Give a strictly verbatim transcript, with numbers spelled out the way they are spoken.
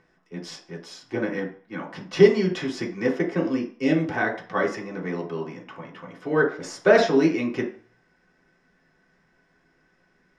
It's, it's going to, you know, continue to significantly impact pricing and availability in twenty twenty-four, especially in